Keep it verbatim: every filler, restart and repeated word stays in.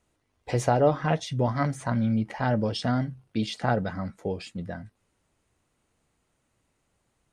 پسرا هرچی با هم صمیمیتر باشن بیشتر به هم فحش میدن.